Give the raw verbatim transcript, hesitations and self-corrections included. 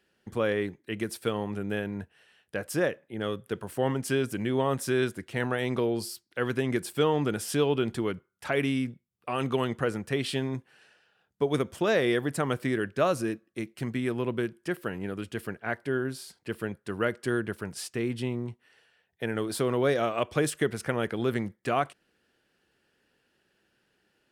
play, it gets filmed, and then that's it. You know, the performances, the nuances, the camera angles, everything gets filmed and is sealed into a tidy, ongoing presentation. But with a play, every time a theater does it, it can be a little bit different. You know, there's different actors, different director, different staging. And in a, so in a way, a, a play script is kind of like a living doc.